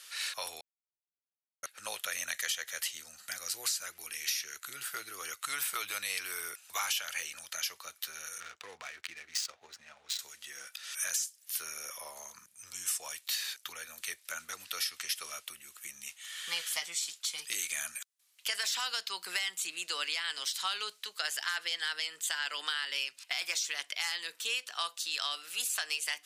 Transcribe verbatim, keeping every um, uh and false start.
ahol nóta énekeseket hívunk meg az országból és külföldről, vagy a külföldön élő vásárhelyi nótásokat próbáljuk ide visszahozni ahhoz, hogy ezt a műfajt tulajdonképpen bemutassuk és tovább tudjuk vinni. Népszerűsítsék. Igen. Kedves hallgatók, Venci Vidor Jánost hallottuk, az Avenavenza Romale Egyesület elnökét, aki a visszanézett